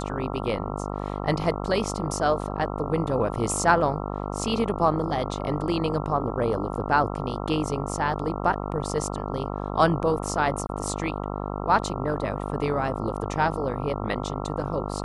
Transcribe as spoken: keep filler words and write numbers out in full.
history begins, and had placed himself at the window of his salon, seated upon the ledge and leaning upon the rail of the balcony, gazing sadly but persistently on both sides of the street, watching no doubt for the arrival of the traveler he had mentioned to the host.